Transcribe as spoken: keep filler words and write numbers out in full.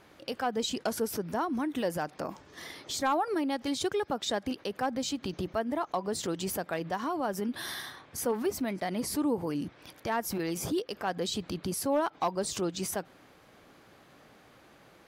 एकादशी असं सुद्धा म्हटलं जातं। श्रावण महिन्यातील शुक्ल पक्षातील एकादशी तिथी पंधरा ऑगस्ट रोजी सकाळी दहा वाजून सव्वीस मिनिटांनी सुरू होईल। त्याच वेळेस ही एकादशी तिथी सोळा ऑगस्ट रोजी सक